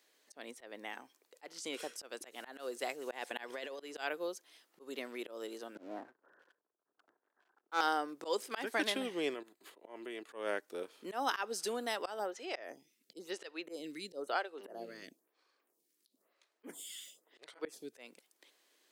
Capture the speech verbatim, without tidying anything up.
twenty-seven now. I just need to cut this off a second. I know exactly what happened. I read all these articles, but we didn't read all of these on the air. Um, both my Look friend at and you being a, um, being proactive. No, I was doing that while I was here. It's just that we didn't read those articles that I read. Wishful thinking.